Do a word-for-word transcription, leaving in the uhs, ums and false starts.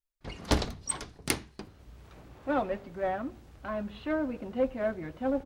Well, Mister Graham, I'm sure we can take care of your telephone.